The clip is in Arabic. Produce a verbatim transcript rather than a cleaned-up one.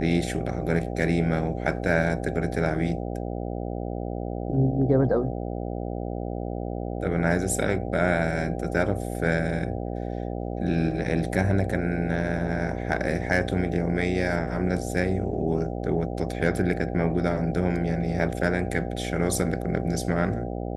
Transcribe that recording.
الريش والأحجار الكريمة وحتى تجارة العبيد. مم، جامد أوي. طب أنا عايز أسألك بقى، أنت تعرف آه، ال- الكهنة كان آه، ح- حياتهم اليومية عاملة إزاي، والت- والتضحيات اللي كانت موجودة عندهم، يعني هل فعلا كانت بالشراسة اللي كنا بنسمع عنها؟